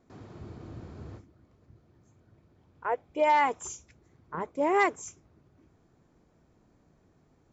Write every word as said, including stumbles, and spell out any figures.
опять опять